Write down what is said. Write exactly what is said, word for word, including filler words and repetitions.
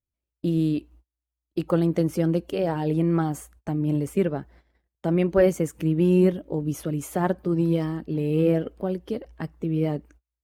y, y con la intención de que a alguien más también le sirva. También puedes escribir o visualizar tu día, leer, cualquier actividad